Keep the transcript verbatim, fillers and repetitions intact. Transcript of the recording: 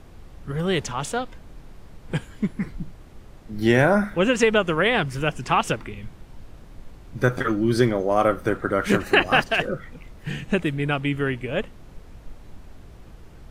Really, a toss-up? Yeah. What does it say about the Rams if that's a toss-up game? That they're losing a lot of their production from last year. That they may not be very good?